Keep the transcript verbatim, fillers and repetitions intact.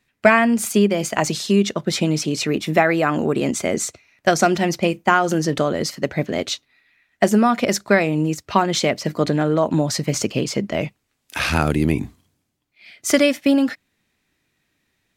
Brands see this as a huge opportunity to reach very young audiences. They'll sometimes pay thousands of dollars for the privilege. As the market has grown, these partnerships have gotten a lot more sophisticated, though. How do you mean? So they've been... Inc-